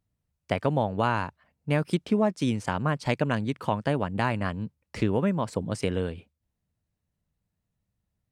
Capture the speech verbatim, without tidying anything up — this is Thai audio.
แต่ก็มองว่าแนวคิดที่ว่าจีนสามารถใช้กำลังยึดครองไต้หวันได้นั้นถือว่าไม่เหมาะสมเอาเสียเลย